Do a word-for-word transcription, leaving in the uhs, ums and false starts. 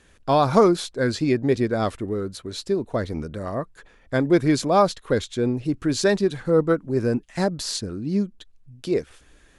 Our host, as he admitted afterwards, was still quite in the dark, and with his last question he presented Herbert with an absolute gift.